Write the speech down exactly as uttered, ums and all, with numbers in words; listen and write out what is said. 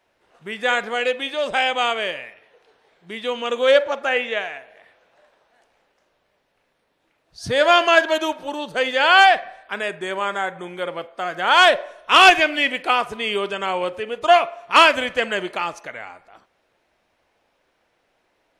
બીજા અઠવાડિયે બીજો સાહેબ આવે, બીજો મરઘો એ પતાઈ જાય. સેવામાં જ બધું પૂરું થઈ જાય અને દેવાના ડુંગર વધતા જાય. આ જ એમની વિકાસની યોજનાઓ હતી મિત્રો. આ જ રીતે એમને વિકાસ કર્યા હતા.